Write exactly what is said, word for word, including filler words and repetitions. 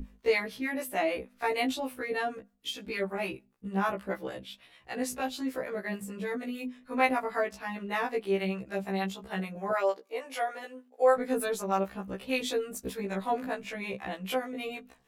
They are here to say financial freedom should be a right, not a privilege, and especially for immigrants in Germany who might have a hard time navigating the financial planning world in German, or because there's a lot of complications between their home country and Germany.